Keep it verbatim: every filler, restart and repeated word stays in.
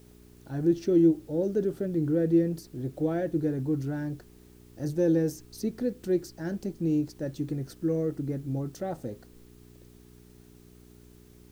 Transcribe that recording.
I will show you all the different ingredients required to get a good rank, as well as secret tricks and techniques that you can explore to get more traffic.